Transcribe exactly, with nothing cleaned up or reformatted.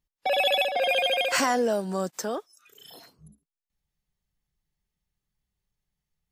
Hello, Moto.